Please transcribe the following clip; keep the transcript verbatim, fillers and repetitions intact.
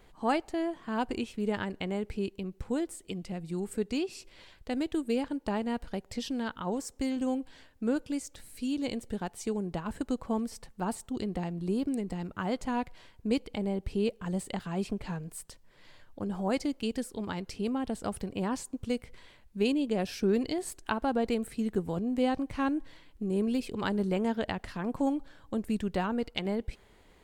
Heute habe ich wieder ein N L P-Impuls-Interview für dich, damit du während deiner Practitioner-Ausbildung möglichst viele Inspirationen dafür bekommst, was du in deinem Leben, in deinem Alltag mit N L P alles erreichen kannst. Und heute geht es um ein Thema, das auf den ersten Blick weniger schön ist, aber bei dem viel gewonnen werden kann, nämlich um eine längere Erkrankung und wie du damit N L P